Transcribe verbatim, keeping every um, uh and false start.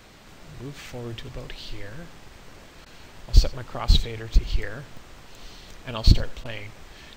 move forward to about here. I'll set my crossfader to here, and I'll start playing.